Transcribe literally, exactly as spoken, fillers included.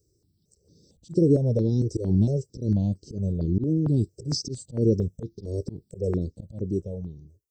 Ci troviamo davanti a un'altra macchia nella lunga e triste storia del peccato e della caparbietà umana.